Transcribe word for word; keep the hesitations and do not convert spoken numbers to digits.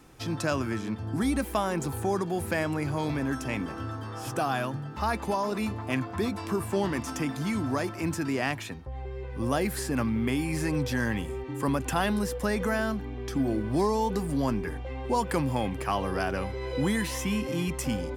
Television redefines affordable family home entertainment. Style, high quality, and big performance take you right into the action. Life's an amazing journey, from a timeless playground to a world of wonder. Welcome home, Colorado. We're C E T.